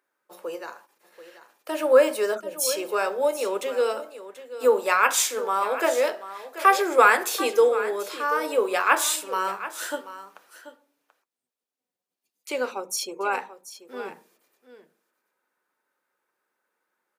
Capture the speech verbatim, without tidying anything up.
回答。但是我也觉得很奇怪，蜗牛这个有牙齿吗？我感觉它是软体动物，它有牙齿吗？这个好奇怪。嗯。